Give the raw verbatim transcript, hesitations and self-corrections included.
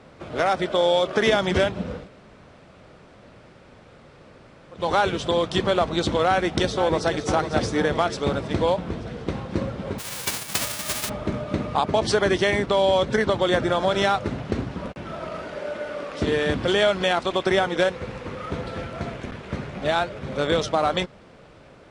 Γράφει το τρία μηδέν. Πορτογάλου στο κύπελλο που είχε σκοράρει και στο Λοτσάκι Τσάχνα στη ρεμάτς με τον Εθνικό. Απόψε πετυχαίνει το τρίτο γκολ για την Ομόνοια. Και πλέον με αυτό το τρία μηδέν, εάν βεβαίως παραμείνει